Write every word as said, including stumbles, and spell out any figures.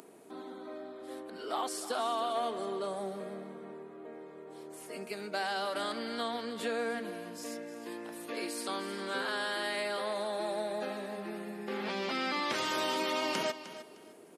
Lost all alone, thinking about unknown journeys I face on my own.